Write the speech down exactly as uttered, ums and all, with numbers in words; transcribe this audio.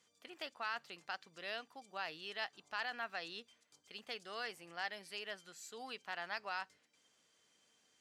trinta e quatro em Pato Branco, Guaíra e Paranavaí, trinta e dois em Laranjeiras do Sul e Paranaguá,